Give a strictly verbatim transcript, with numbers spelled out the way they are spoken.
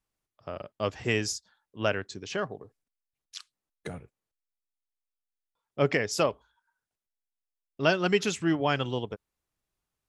uh, of his letter to the shareholder. Got it. Okay, so let, let me just rewind a little bit.